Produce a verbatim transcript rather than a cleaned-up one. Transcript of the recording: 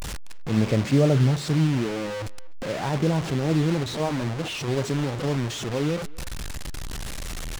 ان كان في ولد مصري آه، آه، قاعد يلعب في نادي هنا، بس طبعا ما نجحش، هو سنه يعتبر مش صغير.